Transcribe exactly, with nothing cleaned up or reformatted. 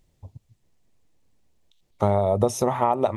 فده الصراحة علق